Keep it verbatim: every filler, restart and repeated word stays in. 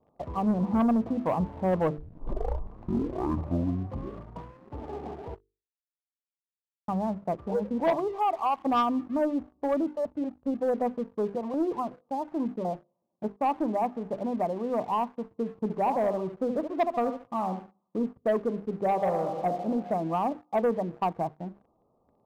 I mean, how many people? I'm terrible. Oh, yeah, that well, we had off and on maybe forty, fifty people with us this weekend. We weren't talking to, or talking to us or to anybody. We were asked to speak together at a retreat. This is the first time we've spoken together at anything, right? Other than podcasting.